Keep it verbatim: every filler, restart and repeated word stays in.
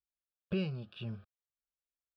Пеники.